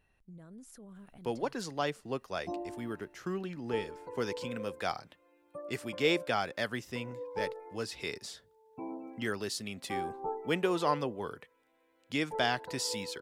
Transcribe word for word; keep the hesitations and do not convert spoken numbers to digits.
None saw her enter. But what does life look like if we were to truly live for the kingdom of God? If we gave God everything that was His? You're listening to Windows on the Word. Give back to Caesar.